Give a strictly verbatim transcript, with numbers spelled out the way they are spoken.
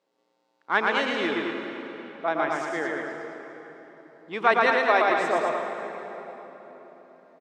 I'm in you by my Spirit. You've identified yourself